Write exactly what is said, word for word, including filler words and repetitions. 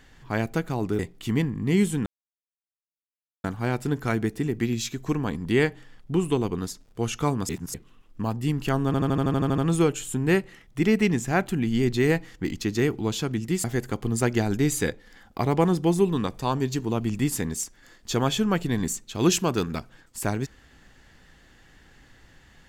hayatta kaldığı, kimin ne yüzünden hayatını kaybettiğiyle bir ilişki kurmayın diye buzdolabınız boş kalmasın. Maddi imkanlarınız ölçüsünde dilediğiniz her türlü yiyeceğe ve içeceğe ulaşabildiyse, afet kapınıza geldiyse, arabanız bozulduğunda tamirci bulabildiyseniz, çamaşır makineniz çalışmadığında servis